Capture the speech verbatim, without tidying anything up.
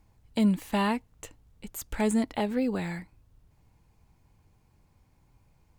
In fact, it's present everywhere.